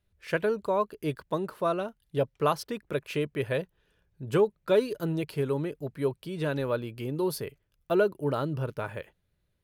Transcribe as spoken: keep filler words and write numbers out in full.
Shuttlecock एक पंख वाला या प्लास्टिक प्रक्षेप्य है जो कई अन्य खेलों में उपयोग की जाने वाली गेंदों से अलग उड़ान भरता है।